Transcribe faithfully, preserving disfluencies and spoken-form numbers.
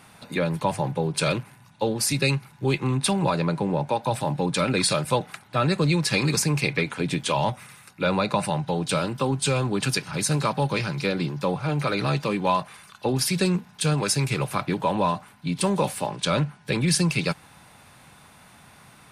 讓國防部長奧斯汀會晤中華人民共和國國防部長李尚福，但呢個邀請呢個星期被拒絕咗。兩位國防部長都將會出席喺新加坡舉行嘅年度香格里拉對話。奧斯汀將會星期六發表講話，而中國防長定於星期日